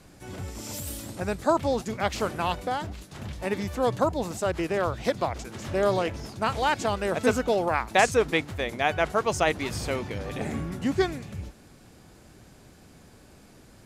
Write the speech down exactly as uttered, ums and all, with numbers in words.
And then purples do extra knockback. And if you throw purples in side B, they are hitboxes. They're like, not latch on, they're that's physical a, wraps. That's a big thing. That, that purple side B is so good. You can